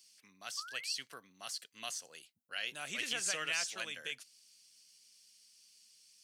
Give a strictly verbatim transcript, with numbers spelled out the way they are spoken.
mus like super musk muscly, right? No, he like just has that naturally big.